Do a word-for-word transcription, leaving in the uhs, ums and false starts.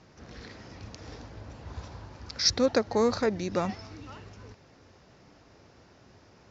что такое хабиба